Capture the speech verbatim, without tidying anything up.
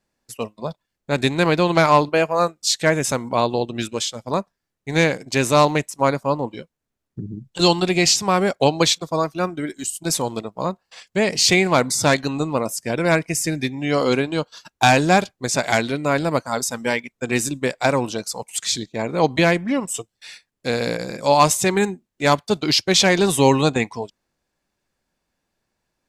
zorundalar. Ya dinlemedi onu ben almaya falan şikayet etsem bağlı oldum yüzbaşına falan. Yine ceza alma ihtimali falan oluyor. Hı hı. Biz onları geçtim abi. Onbaşını falan filan da böyle üstündesin onların falan. Ve şeyin var bir saygınlığın var askerde ve herkes seni dinliyor, öğreniyor. Erler mesela erlerin haline bak abi sen bir ay gittin rezil bir er olacaksın otuz kişilik yerde. O bir ay biliyor musun? Ee, o Asya'nın yaptığı da üç beş aylığın zorluğuna denk olacak.